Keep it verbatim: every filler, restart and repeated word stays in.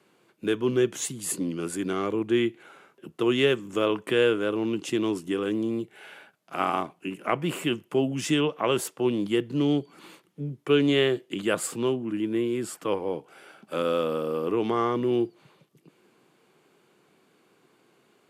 nebo nepřízní mezi národy. To je velké Veroničino sdělení a abych použil alespoň jednu úplně jasnou linii z toho e, románu,